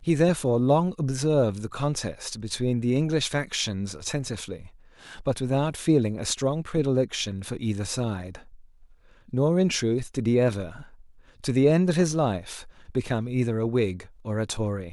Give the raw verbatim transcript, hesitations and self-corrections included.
He therefore long observed the contest between the English factions attentively, but without feeling a strong predilection for either side. Nor in truth did he ever, to the end of his life, become either a Whig or a Tory.